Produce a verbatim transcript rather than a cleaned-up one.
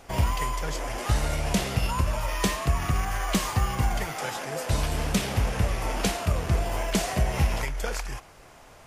You can't touch me. You can't touch this. You can't touch this.